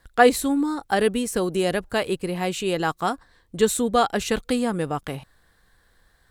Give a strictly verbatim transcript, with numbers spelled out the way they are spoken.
Qaisumah عربی سعودی عرب کا ایک رہائشی علاقہ جو صوبہ الشرقیہ میں واقع ہے۔